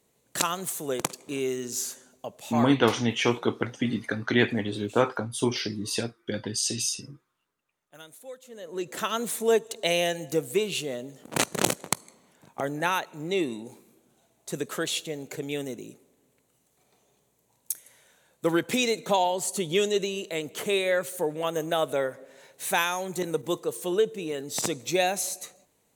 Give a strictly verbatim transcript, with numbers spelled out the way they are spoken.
Мы должны четко предвидеть конкретный результат к концу шестьдесят пятой сессии. And unfortunately, conflict and division are not new to the Christian community. The repeated calls to unity and care for one another found in the book of Philippians suggest